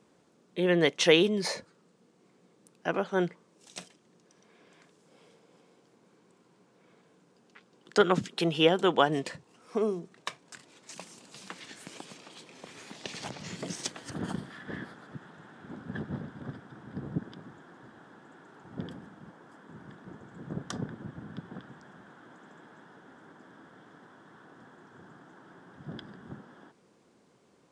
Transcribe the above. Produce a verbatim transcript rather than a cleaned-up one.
Even the trains. Everything. Don't know if you can hear the wind. Hmm.